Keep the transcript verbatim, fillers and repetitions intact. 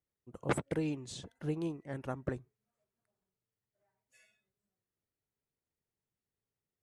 Of trains ringing and rumbling.